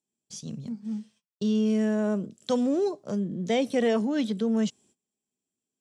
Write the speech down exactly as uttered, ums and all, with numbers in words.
сім'ям. Угу. І тому деякі реагують і думають,